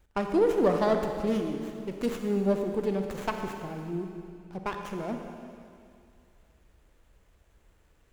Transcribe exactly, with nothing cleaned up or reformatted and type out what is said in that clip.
I thought you were hard to please, if this room wasn't good enough to satisfy you, a bachelor.